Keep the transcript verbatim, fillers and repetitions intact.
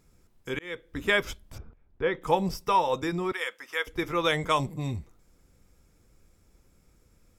Repekjeft. Det kom stadig noe repekjeft ifra den kanten.